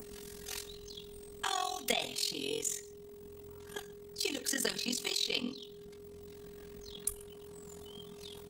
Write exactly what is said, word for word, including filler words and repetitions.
Oh, there she is. She looks as though she's fishing.